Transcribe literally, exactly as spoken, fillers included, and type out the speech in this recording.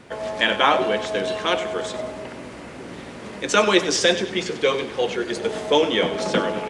and about which there's a controversy. In some ways, the centerpiece of Dogon culture is the Fonyo ceremony.